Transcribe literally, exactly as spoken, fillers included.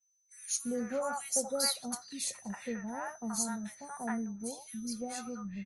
Le joueur progresse ensuite en cheval en ramassant à nouveau divers objets.